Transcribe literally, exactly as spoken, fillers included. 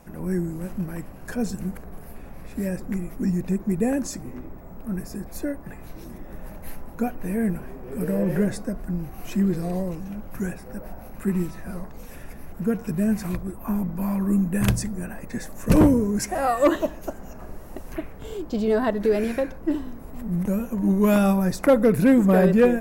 On the way we went, my cousin, she asked me, will you take me dancing? And I said, certainly. Got there and I got all dressed up, and she was all dressed up, pretty as hell. We got to the dance hall, we all ballroom dancing, and I just froze. Oh. Did you know how to do any of it? Uh, well, I struggled through, mind you.